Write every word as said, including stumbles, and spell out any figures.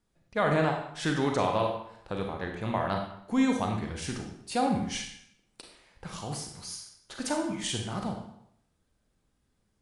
第二天呢，失主找到了，他就把这个平板呢归还给了失主江女士。但好死不死，这个江女士拿到